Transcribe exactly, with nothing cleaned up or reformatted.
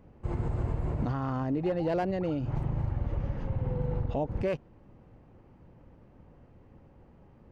Nah, ini dia nih jalannya nih. Oke.